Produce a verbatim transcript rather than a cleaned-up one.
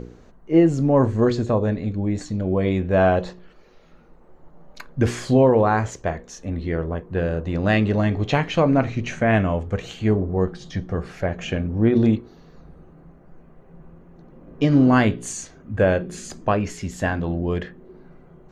is more versatile than Egoist in a way that the floral aspects in here, like the the ylang ylang, which actually I'm not a huge fan of, but here works to perfection, really enlights that spicy sandalwood.